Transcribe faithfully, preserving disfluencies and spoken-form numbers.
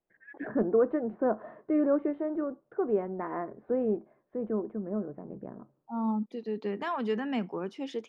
很多政策对于留学生就特别难，所以所以就就没有留在那边了。嗯，对对对，但我觉得美国确实挺